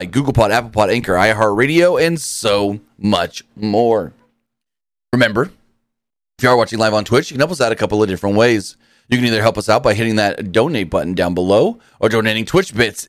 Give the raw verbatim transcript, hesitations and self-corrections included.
like Google Pod, Apple Pod, Anchor, iHeartRadio, and so much more. Remember, if you are watching live on Twitch, you can help us out a couple of different ways. You can either help us out by hitting that donate button down below or donating Twitch bits